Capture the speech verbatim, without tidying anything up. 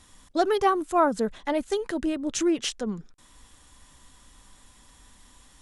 Let me down farther, and I think I'll be able to reach them.